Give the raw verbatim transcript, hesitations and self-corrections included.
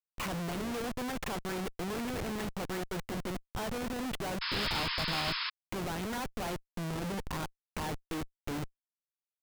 have many years in recovery, or you're in recovery for something other than drugs or alcohol, Divine Rock Life Mobile app has a